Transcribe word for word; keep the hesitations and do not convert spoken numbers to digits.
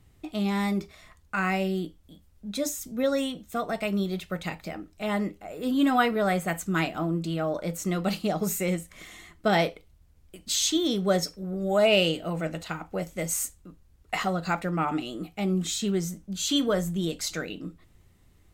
and I just really felt like I needed to protect him. And, you know, I realize that's my own deal. It's nobody else's. But she was way over the top with this helicopter momming. And she was, she was the extreme.